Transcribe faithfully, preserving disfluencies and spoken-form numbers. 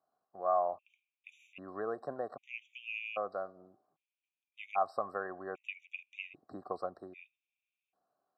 Well, you really can make a episode and have some very weird sequels on P.